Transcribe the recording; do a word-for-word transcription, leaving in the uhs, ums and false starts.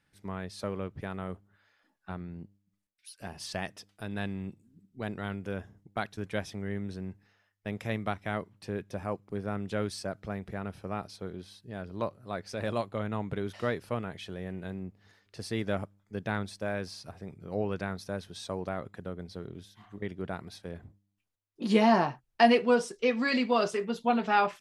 my solo piano um, uh, set, and then went round the back to the dressing rooms, and then came back out to to help with um, Joe's set, playing piano for that. So it was yeah, it was a lot, like I say, a lot going on, but it was great fun actually, and and to see the the downstairs, I think all the downstairs was sold out at Cadogan, so it was really good atmosphere. Yeah, and it was, it really was. It was one of our